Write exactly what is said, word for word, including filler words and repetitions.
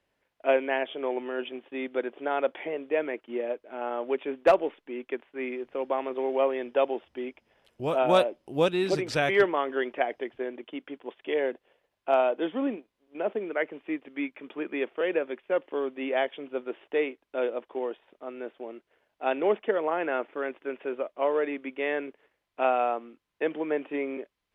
a national emergency, but it's not a pandemic yet, uh, which is doublespeak. It's the it's Obama's Orwellian doublespeak. What uh, what what is putting exactly fear-mongering tactics in to keep people scared? Uh, there's really nothing that I can see to be completely afraid of, except for the actions of the state, uh, of course, on this one. Uh, North Carolina, for instance, has already began um, implementing